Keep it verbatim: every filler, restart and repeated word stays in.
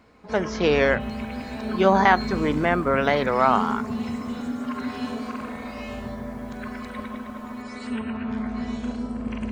Happens here, you'll have to remember later on.